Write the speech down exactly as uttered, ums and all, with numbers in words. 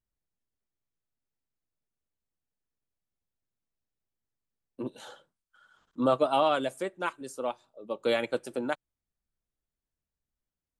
ما ك- اه لفيت نحل صراحه، بق- يعني كنت في النحل.